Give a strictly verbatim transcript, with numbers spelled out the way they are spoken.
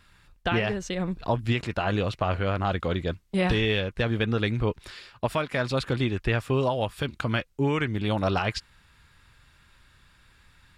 Dejligt ja, at se ham. Og virkelig dejligt også bare at høre, at han har det godt igen. Ja. Det, det har vi ventet længe på. Og folk kan altså også godt lide det. Det har fået over fem komma otte millioner likes.